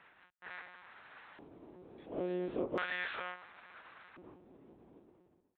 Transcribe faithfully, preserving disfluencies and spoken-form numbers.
Алиса.